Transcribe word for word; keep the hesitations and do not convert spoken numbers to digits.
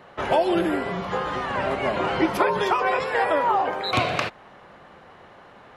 Hold it in. Okay. He touched it right here.